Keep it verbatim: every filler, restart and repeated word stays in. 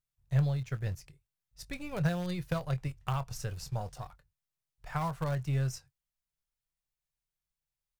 Emily Travinsky. Speaking with Emily felt like the opposite of small talk. Powerful ideas,